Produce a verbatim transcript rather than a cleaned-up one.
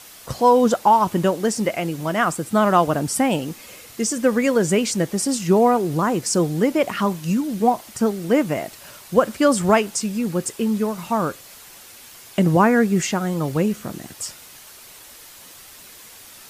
close off and don't listen to anyone else. That's not at all what I'm saying. This is the realization that this is your life. So live it how you want to live it. What feels right to you? What's in your heart? And why are you shying away from it?